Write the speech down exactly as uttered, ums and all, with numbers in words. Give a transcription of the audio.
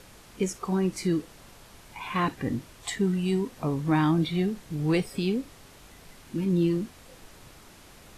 is going to happen to you, around you, with you, when you